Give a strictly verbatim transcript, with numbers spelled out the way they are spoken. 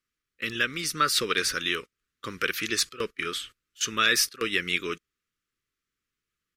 En la misma sobresalió, con perfiles propios, su maestro y amigo